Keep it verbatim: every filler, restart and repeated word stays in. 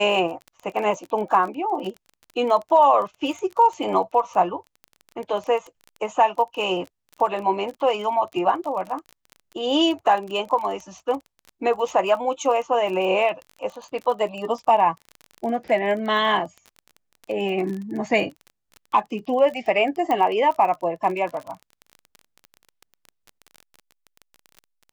eh, sé que necesito un cambio y, y no por físico, sino por salud. Entonces es algo que por el momento he ido motivando, ¿verdad? Y también, como dices tú, me gustaría mucho eso de leer esos tipos de libros para uno tener más, eh, no sé, actitudes diferentes en la vida para poder cambiar, ¿verdad?